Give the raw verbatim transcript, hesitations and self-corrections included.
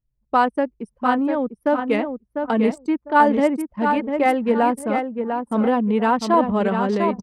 पासक स्थानीय उत्सवकेँ अनिश्चित काल धरि स्थगित कएल गेलासँ हमरा निराशा भऽ रहल अछि।